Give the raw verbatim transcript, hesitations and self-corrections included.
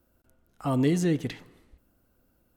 Ah, nee zeker.